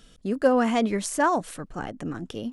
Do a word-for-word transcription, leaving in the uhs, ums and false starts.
"You go ahead yourself," replied the monkey.